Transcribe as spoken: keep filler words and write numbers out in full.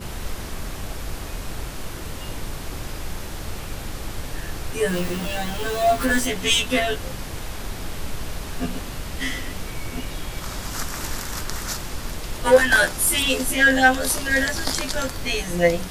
Dios mío, no crucifiquen. Bueno, sí, sí hablamos, si no era su chico Disney,